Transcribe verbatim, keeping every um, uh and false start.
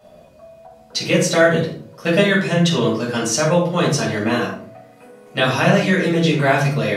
To get started, click on your pen tool and click on several points on your map. Now highlight your image and graphic layer